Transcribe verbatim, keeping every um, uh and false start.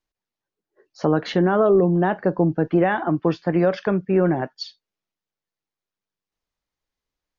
Seleccionar l'alumnat que competirà en posteriors campionats.